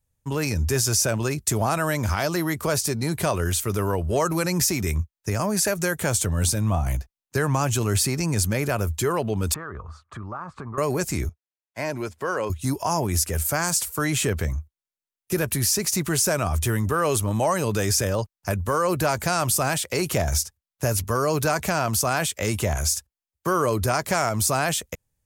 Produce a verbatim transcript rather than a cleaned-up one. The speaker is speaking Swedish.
and disassembly to honoring highly requested new colors for their award-winning seating, they always have their customers in mind. Their modular seating is made out of durable materials to last and grow with you. And with Burrow, you always get fast, free shipping. Get up to sixty percent off during Burrow's Memorial Day sale at burrow.com slash ACAST. That's burrow.com slash ACAST. burrow.com slash